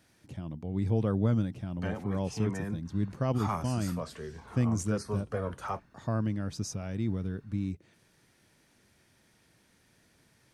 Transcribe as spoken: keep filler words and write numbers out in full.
accountable. We hold our women accountable right, for all sorts in, of things. We'd probably oh, find things oh, that, that are top. harming our society, whether it be